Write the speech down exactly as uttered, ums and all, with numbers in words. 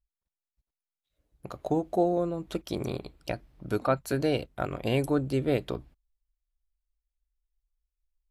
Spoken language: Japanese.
なんか高校の時にや、部活で、あの、英語ディベート